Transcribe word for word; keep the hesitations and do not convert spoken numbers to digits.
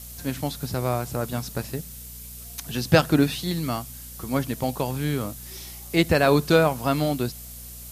mais je pense que ça va, ça va bien se passer. J'espère que le film, que moi je n'ai pas encore vu, est à la hauteur vraiment de